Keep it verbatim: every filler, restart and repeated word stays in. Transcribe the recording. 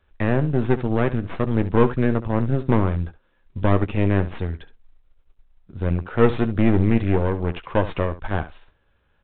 and, as if a light had suddenly broken in upon his mind, Barbicane answered, "Then cursed be the meteor which crossed our path.